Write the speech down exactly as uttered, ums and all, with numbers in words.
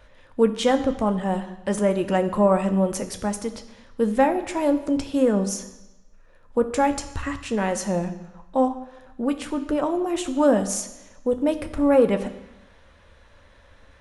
would jump upon her, as Lady Glencora had once expressed it, with very triumphant heels, would try to patronize her, or, which would be almost worse, would make a parade of